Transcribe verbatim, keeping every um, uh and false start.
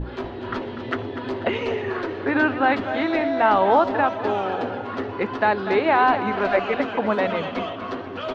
Pero Raquel es la otra, po. Está Lea y Raquel es como la enemiga.